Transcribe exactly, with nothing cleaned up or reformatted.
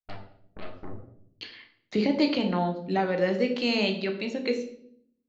Fíjate que no, la verdad es de que yo pienso que